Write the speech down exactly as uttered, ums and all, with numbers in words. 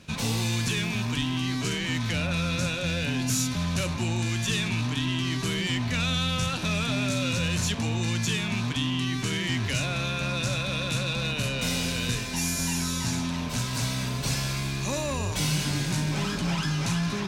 Будем привыкать, будем привыкать, будем привыкать. О!